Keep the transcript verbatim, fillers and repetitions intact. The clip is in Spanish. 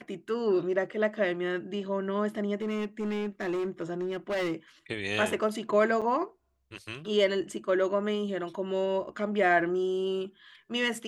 actitud. Mira que la academia dijo, no, esta niña tiene, tiene talento, esa niña puede. Qué Pasé bien. con psicólogo Ujú. y en el psicólogo me dijeron cómo cambiar mi, mi vestimenta